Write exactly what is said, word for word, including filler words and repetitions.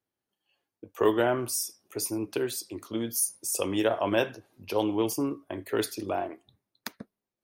The program's presenters include Samira Ahmed, John Wilson and Kirsty Lang.